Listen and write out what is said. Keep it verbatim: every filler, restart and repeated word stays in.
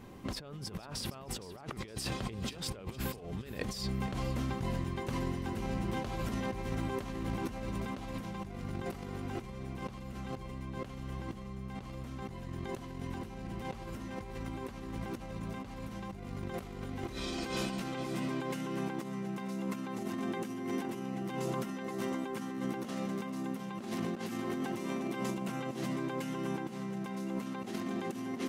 Tons of asphalt or aggregate in just over four minutes.